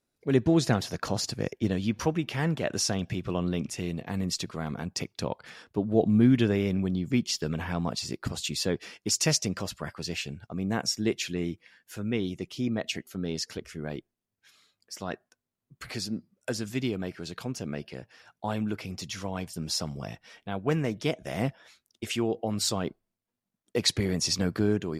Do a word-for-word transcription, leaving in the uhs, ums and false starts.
Well, it boils down to the cost of it. You know, you probably can get the same people on LinkedIn and Instagram and TikTok, but what mood are they in when you reach them and how much does it cost you? So it's testing cost per acquisition. I mean, that's literally, for me, the key metric for me is click-through rate. It's like, because as a video maker, as a content maker, I'm looking to drive them somewhere. Now, when they get there, if your on-site experience is no good, or,